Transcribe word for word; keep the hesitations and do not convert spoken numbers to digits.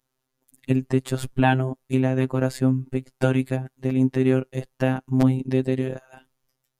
El techo es plano y la decoración pictórica del interior está muy deteriorada.